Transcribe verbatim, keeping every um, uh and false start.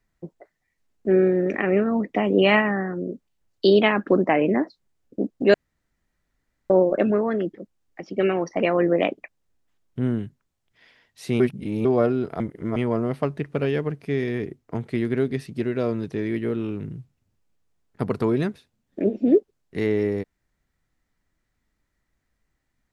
Mm, a mí me gustaría mm, ir a Punta Arenas. Yo, es muy bonito, así que me gustaría volver a ir. Mm, sí, pues, y igual, a mí, a mí igual no me falta ir para allá porque, aunque yo creo que si quiero ir a donde te digo yo, el- a Puerto Williams, Ujú. eh,